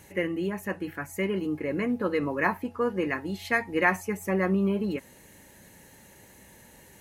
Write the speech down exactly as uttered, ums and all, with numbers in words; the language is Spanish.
pretendía satisfacer el incremento demográfico de la villa gracias a la minería.